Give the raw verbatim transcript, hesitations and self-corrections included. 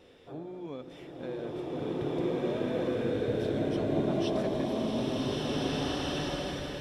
Ou, heu heu, de tes, heu, petits, j'entends marche très, très fort.